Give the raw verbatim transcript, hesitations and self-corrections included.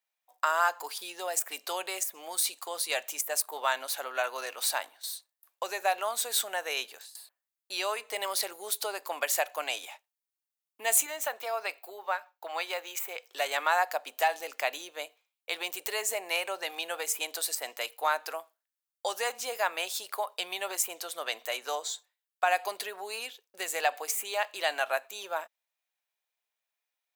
ha acogido a escritores, músicos y artistas cubanos a lo largo de los años. Oded Alonso es una de ellos, y hoy tenemos el gusto de conversar con ella. Nacida en Santiago de Cuba, como ella dice, la llamada capital del Caribe, el veintitrés de enero de mil novecientos sesenta y cuatro, Oded llega a México en mil novecientos noventa y dos para contribuir desde la poesía y la narrativa